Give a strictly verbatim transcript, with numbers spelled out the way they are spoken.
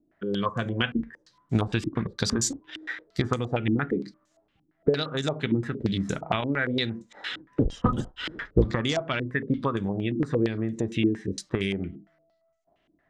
los animatics. No sé si conozcas eso, que son los animatics, pero es lo que más se utiliza. Ahora bien, lo que haría para este tipo de movimientos, obviamente, sí es este